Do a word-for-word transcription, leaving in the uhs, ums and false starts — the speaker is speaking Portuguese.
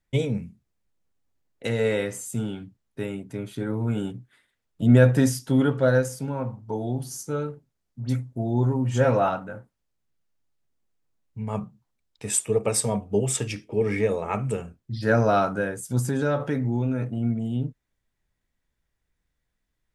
Sim, É, sim, tem, tem um cheiro ruim. E minha textura parece uma bolsa de couro gelada. uma textura parece uma bolsa de couro gelada. Gelada, é. Se você já pegou, né, em mim,